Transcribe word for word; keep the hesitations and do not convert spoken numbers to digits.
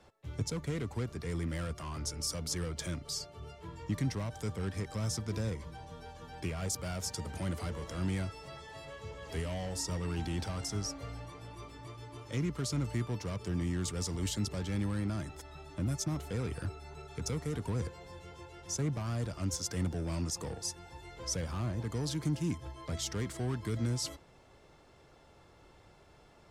It's okay to quit the daily marathons and sub-zero temps. You can drop the third hit glass of the day, the ice baths to the point of hypothermia, the all-celery detoxes. eighty percent of people drop their New Year's resolutions by January ninth, and that's not failure. It's okay to quit. Say bye to unsustainable wellness goals. Say hi to goals you can keep, like straightforward goodness.